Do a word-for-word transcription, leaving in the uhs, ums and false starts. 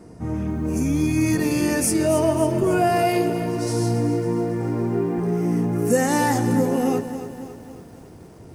It is your grace that brought